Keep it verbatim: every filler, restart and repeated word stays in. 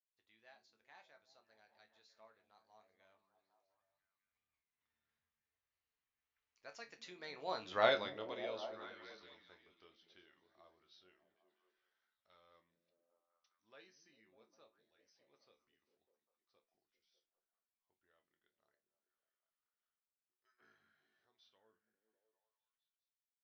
to do that. So the Cash App is something I, I just started not long ago. That's like the two main ones, right? Like nobody else really uses anything but those two, I would assume. Um, Lacey, what's up, Lacey? What's up, beautiful? What's up, gorgeous? Hope you're having a good night. I'm starving.